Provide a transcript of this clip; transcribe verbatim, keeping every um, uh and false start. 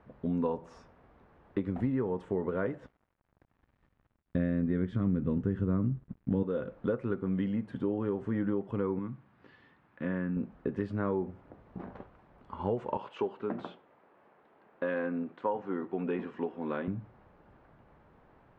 Omdat ik een video had voorbereid. En die heb ik samen met Dante gedaan. We hadden letterlijk een wheelie tutorial voor jullie opgenomen. En het is nou half acht 's ochtends. En twaalf uur komt deze vlog online.